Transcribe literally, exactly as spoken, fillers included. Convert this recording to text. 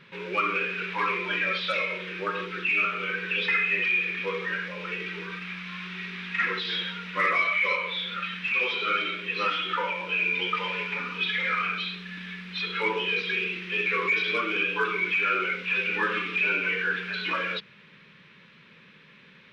One that the Port of White House settled and working for you and I for just an engineering program while waiting for what's right about Schultz. Schultz is actually called, and we'll call him just to be honest. So totally just me. And go, just one minute working with John, has been working with John Maker as White House.